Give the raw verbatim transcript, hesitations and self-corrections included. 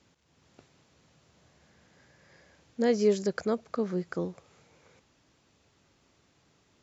надежда кнопка выкл